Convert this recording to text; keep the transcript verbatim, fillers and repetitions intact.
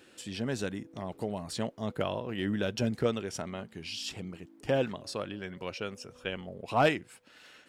Je suis jamais allé en convention encore. Il y a eu la Gen Con récemment que j'aimerais tellement ça aller l'année prochaine. Ce serait mon rêve.